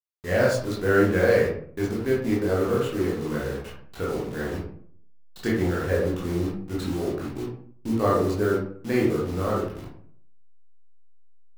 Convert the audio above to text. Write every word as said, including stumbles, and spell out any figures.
Yes, this very day is the fiftieth anniversary of the marriage, said old Granny, sticking her head between the two old people, who thought it was their neighbor who nodded to them.